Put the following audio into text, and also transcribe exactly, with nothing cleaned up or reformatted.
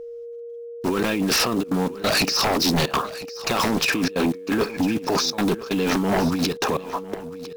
Voilà une fin de mandat extraordinaire. quarante-huit virgule huit pour cent de prélèvements obligatoires.